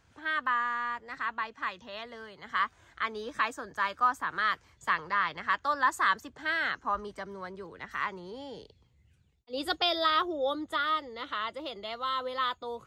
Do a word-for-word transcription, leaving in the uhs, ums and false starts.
ห้าบาทนะคะใบไผ่แท้เลยนะคะอันนี้ใครสนใจก็สามารถสั่งได้นะคะต้นละสามสิบห้าพอมีจำนวนอยู่นะคะอันนี้อันนี้จะเป็นลาหูอมจันทร์นะคะจะเห็นได้ว่าเวลาโต